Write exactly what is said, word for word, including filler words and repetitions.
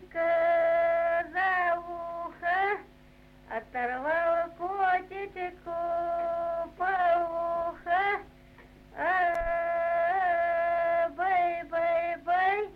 За ухо оторвала котичку по ухо. Бай-бай-бай.